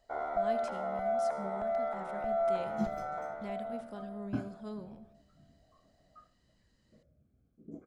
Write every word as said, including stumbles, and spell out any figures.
Lighting means more than ever it did, now that we've got a real home.